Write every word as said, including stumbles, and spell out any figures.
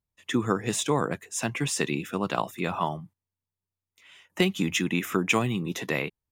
to her historic Center City, Philadelphia home. Thank you, Judy, for joining me today